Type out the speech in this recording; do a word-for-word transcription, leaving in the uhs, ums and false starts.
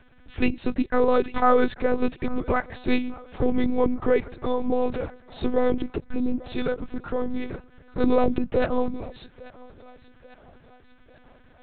Fleets of the Allied powers gathered in the Black Sea, forming one great armada, surrounded the peninsula of the Crimea, and landed their armies.